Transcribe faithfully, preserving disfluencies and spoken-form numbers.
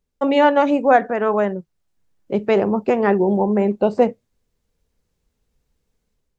Lo mío no es igual, pero bueno, esperemos que en algún momento se...